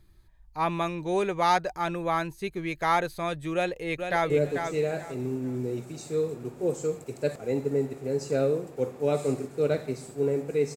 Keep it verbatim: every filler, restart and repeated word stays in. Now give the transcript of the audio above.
आ मंगोलवाद आनुवंशिक विकार सँ जुड़ल एकटा विकार अछि।